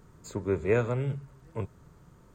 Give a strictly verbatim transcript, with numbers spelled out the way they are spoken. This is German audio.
zu gewähren und